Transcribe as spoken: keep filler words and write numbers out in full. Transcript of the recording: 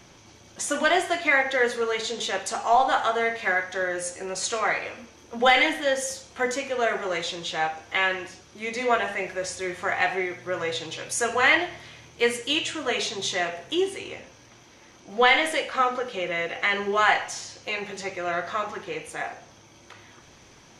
So what is the character's relationship to all the other characters in the story? When is this particular relationship? And you do want to think this through for every relationship. So when is each relationship easy? When is it complicated, and what in particular complicates it?